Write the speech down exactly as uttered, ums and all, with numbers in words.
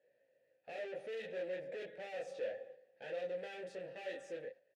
I will feed them with good pasture, and on the mountain heights of